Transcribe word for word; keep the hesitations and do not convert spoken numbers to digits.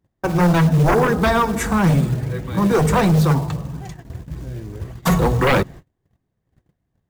On that glory-bound train. I'm going to do a train song. Don't break.